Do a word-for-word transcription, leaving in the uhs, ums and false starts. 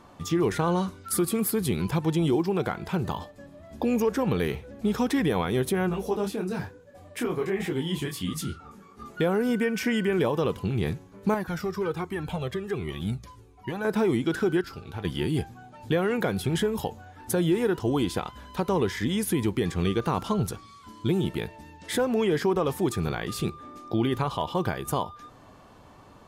鸡肉沙拉。此情此景，他不禁由衷的感叹道：“工作这么累，你靠这点玩意儿竟然能活到现在，这可真是个医学奇迹。”两人一边吃一边聊到了童年。麦克说出了他变胖的真正原因，原来他有一个特别宠他的爷爷，两人感情深厚，在爷爷的投喂下，他到了十一岁就变成了一个大胖子。另一边，山姆也收到了父亲的来信，鼓励他好好改造。